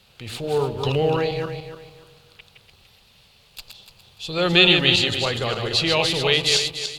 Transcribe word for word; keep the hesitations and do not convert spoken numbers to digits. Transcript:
before glory. So there are many reasons why God waits. He also waits